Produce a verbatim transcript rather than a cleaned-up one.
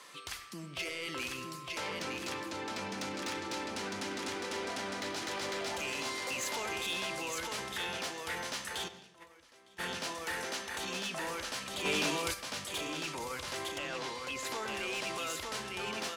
Jelly, jelly. K is for keyboard, keyboard, keyboard, keyboard, keyboard, keyboard. L is for ladybug, ladybug.